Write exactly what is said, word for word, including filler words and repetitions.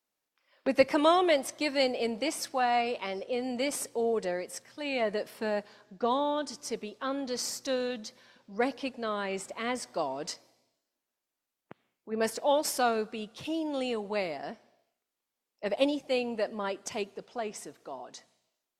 With the commandments given in this way and in this order, it's clear that for God to be understood, recognized as God, we must also be keenly aware of anything that might take the place of God